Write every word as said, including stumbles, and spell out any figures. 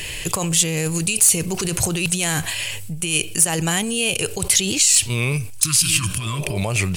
Comme je vous dis, c'est beaucoup de produits qui viennent des Allemagnes et Autriche. Mmh. Ça, c'est surprenant pour moi, je le